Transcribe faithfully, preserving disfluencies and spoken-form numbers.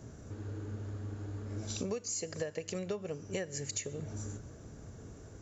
Будь всегда таким добрым и отзывчивым.